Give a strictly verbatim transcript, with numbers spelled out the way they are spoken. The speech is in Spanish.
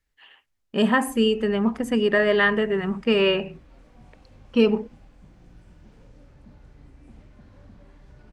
Es así, tenemos que seguir adelante, tenemos que, que